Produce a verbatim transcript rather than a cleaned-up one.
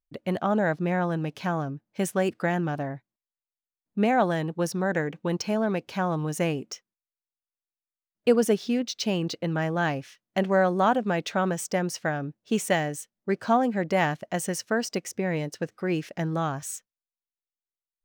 in honor of Marilyn McCallum, his late grandmother. Marilyn was murdered when Taylor McCallum was eight. It was a huge change in my life, and where a lot of my trauma stems from, he says, recalling her death as his first experience with grief and loss.